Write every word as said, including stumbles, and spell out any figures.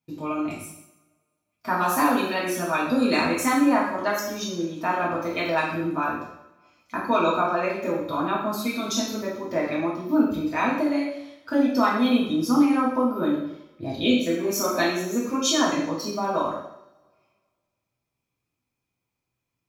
în polonez. Ca vasal lui Vladislav al doilea, Alexandru i-a acordat sprijin militar la bătălia de la Grunwald. Acolo, cavalerii teutoni au construit un centru de putere, motivând, printre altele, că lituanienii din zonă erau păgâni, iar ei trebuie să organizeze cruciade împotriva lor.